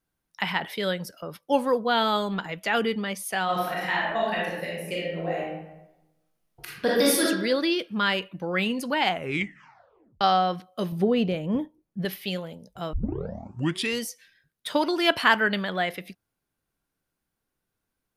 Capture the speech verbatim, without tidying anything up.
I had feelings of overwhelm, I've doubted myself, I've had all kinds of things get in the way. But this was really my brain's way of avoiding the feeling of which is totally a pattern in my life if you